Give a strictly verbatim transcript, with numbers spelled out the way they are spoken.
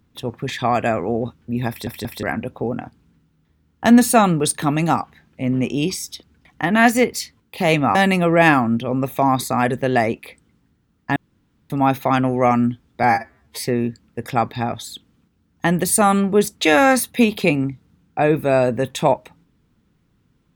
or push harder, or you have to have around a corner. And the sun was coming up in the east, and as it came up, turning around on the far side of the lake, and for my final run back to the clubhouse. And the sun was just peeking over the top